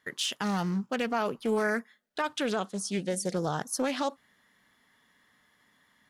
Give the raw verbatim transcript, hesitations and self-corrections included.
church? Um, what about your doctor's office you visit a lot? So I help